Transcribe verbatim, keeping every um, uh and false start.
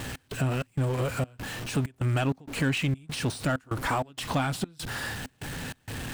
Uh, you know, uh, she'll get the medical care she needs. She'll start her college classes.